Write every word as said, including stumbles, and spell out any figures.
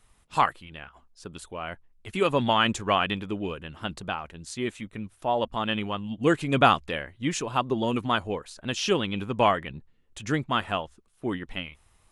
"Hark ye now," said the squire, "if you have a mind to ride into the wood and hunt about and see if you can fall upon anyone lurking about there, you shall have the loan of my horse, and a shilling into the bargain, to drink my health for your pain."